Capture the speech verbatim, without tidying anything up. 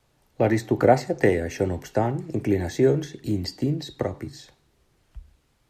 L'aristocràcia té, això no obstant, inclinacions i instints propis.